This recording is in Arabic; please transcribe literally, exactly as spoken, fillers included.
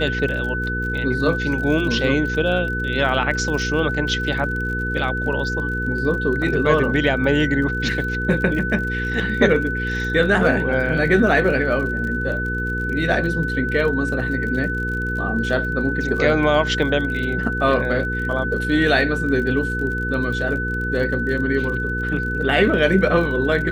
الفرقه برضه يعني يكون بالظبط في نجوم بالظبط شايلين الفرقه، غير على عكس برشلونه ما كانش في حد بيلعب كوره اصلا. بالظبط ودي عندك بقى الاداره. ديمبلي عمال يجري ومش عارف ايوه دي يا ابني، احنا احنا احنا و- جبنا لعيبه غريبه قوي يعني. انت في لعيب اسمه ترينكاو مثلا احنا جبناه، ما- مش عارف انت ممكن كان تبقى ما اعرفش كان بيعمل ايه اه آه، فاهم. في الملعب. في لعيب مثلا زي ديلوف ده، مش عارف ده كان بيعمل ايه برضه. لعيبه غريبه قوي والله.